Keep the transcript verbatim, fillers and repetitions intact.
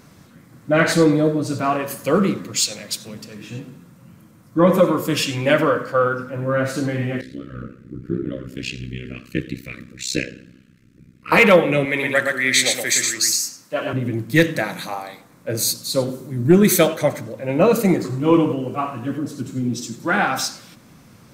Maximum yield was about at thirty percent exploitation. Growth overfishing never occurred, and we're estimating recruitment overfishing to be about fifty-five percent. I don't know many recreational fisheries that would even get that high. As, so we really felt comfortable. And another thing that's notable about the difference between these two graphs